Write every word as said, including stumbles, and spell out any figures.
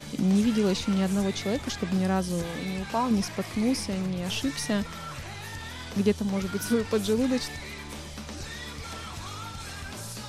Не видела еще ни одного человека, чтобы ни разу не упал, не споткнулся, не ошибся. Где-то, может быть, свой поджелудочный